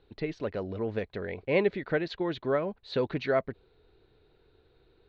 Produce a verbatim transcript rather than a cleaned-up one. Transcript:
It tastes like a little victory. And if your credit scores grow, so could your opportunity.